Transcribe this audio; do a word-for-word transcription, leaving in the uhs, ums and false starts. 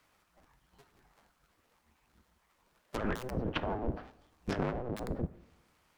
As a child,